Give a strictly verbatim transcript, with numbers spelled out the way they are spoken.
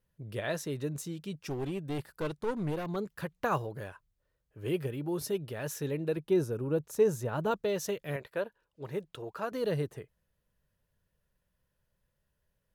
Gas agency की चोरी देखकर तो मेरा मन खट्टा हो गया। वे गरीबों से गैस सिलेंडर के ज़रूरत से ज़्यादा पैसे ऐंठ कर उन्हें धोखा दे रहे थे।